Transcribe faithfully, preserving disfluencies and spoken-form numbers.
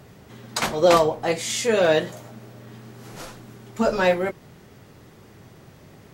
Although I should put my rib